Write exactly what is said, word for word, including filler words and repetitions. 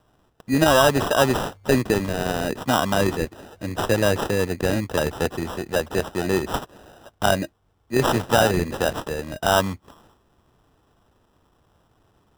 You know, I just, I just thinking, uh, it's not a motor, instead I say the game processes that they've just released. And this is very interesting. Um,